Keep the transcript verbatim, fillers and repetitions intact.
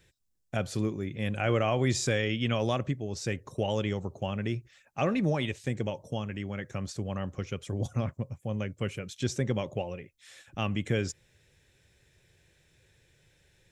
Absolutely. And I would always say, you know, a lot of people will say quality over quantity. I don't even want you to think about quantity when it comes to one arm push-ups or one arm, one leg push-ups. Just think about quality, um, because